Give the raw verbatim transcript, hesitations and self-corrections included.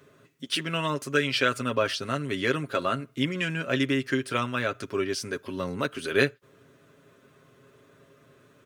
iki bin on altıda inşaatına başlanan ve yarım kalan Eminönü Ali Beyköy tramvay hattı projesinde kullanılmak üzere